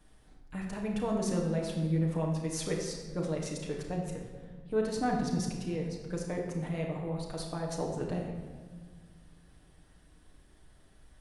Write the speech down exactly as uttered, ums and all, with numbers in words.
After having torn the silver lace from the uniforms of his Swiss, because lace is too expensive, he would dismount his musketeers, because oats and hay of a horse cost five sols a day.